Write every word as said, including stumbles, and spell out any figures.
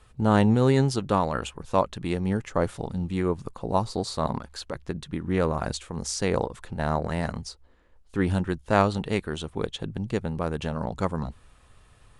Nine millions of dollars were thought to be a mere trifle in view of the colossal sum expected to be realized from the sale of canal lands, three hundred thousand acres of which had been given by the general government.